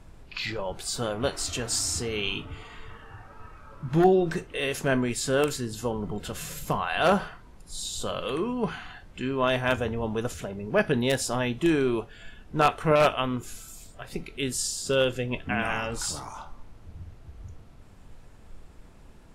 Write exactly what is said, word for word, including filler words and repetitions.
job. So let's just see. Borg, if memory serves, is vulnerable to fire. So, do I have anyone with a flaming weapon? Yes, I do. Nakra, unf I think, is serving as... Nakra.